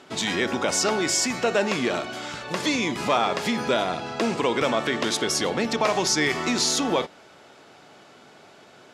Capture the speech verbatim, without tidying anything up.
De Educação e Cidadania. Viva a Vida! Um programa feito especialmente para você e sua